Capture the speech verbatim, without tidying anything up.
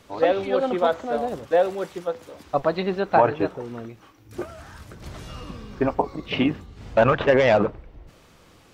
Zero motivação, zero motivação. Ó, pode resetar, Morte. reseta o Mag. Se não fosse X, eu não tinha ganhado.